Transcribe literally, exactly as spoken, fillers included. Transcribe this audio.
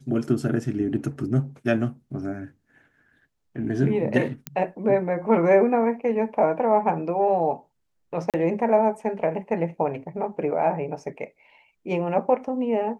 vuelto a usar ese librito, pues no, ya no. O sea, en ese, Mira, ya, eh, eh, me, me acordé de una vez que yo estaba trabajando, o sea, yo instalaba centrales telefónicas, ¿no? Privadas y no sé qué. Y en una oportunidad